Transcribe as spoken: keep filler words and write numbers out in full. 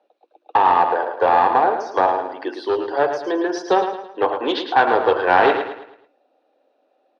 Aber damals waren die Gesundheitsminister noch nicht einmal bereit,